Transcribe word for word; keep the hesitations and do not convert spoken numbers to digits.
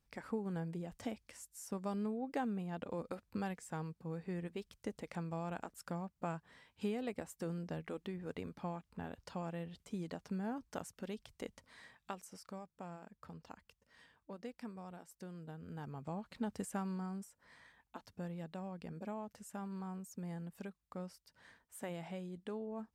kommunikationen via text. Så var noga med och uppmärksam på hur viktigt det kan vara att skapa heliga stunder då du och din partner tar er tid att mötas på riktigt. Alltså skapa kontakt. Och det kan vara stunden när man vaknar tillsammans, att börja dagen bra tillsammans med en frukost, säga hej då,